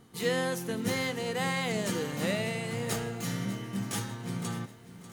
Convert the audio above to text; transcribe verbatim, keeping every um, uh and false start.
Just a minute and a half.